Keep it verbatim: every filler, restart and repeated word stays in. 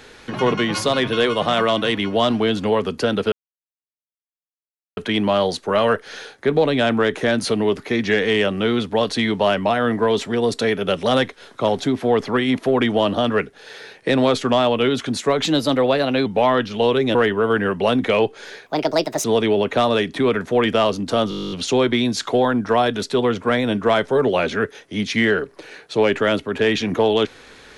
For it to be sunny today with a high around eighty-one, winds north at ten to fifteen miles per hour. Good morning, I'm Rick Henson with K J A N News, brought to you by Myron Gross Real Estate at Atlantic. Call two four three, four one zero zero. In Western Iowa news, construction is underway on a new barge loading in Prairie River near Blencoe. When complete, the facility will accommodate two hundred forty thousand tons of soybeans, corn, dried distiller's grain, and dry fertilizer each year. Soy Transportation Coalition